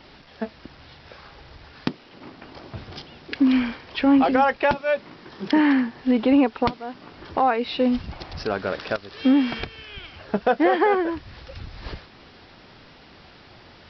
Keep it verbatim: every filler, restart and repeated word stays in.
Trying I got it covered! Is he getting a plumber? Oh, is she? I said I got it covered.